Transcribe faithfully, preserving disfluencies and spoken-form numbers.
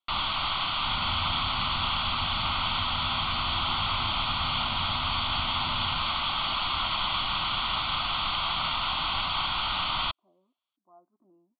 Wild with an E.